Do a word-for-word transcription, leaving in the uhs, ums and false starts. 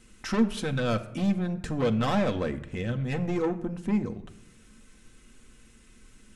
troops enough even to annihilate him in the open field.